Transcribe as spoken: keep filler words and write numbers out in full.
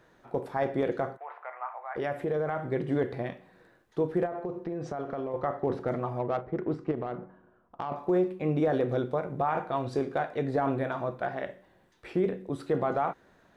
आपको five year का course करना होगा, या फिर अगर आप ग्रेजुएट हैं तो फिर आपको तीन साल का लॉ का कोर्स करना होगा। फिर उसके बाद आपको एक इंडिया लेवल पर बार काउंसिल का एग्ज़ाम देना होता है। फिर उसके बाद आप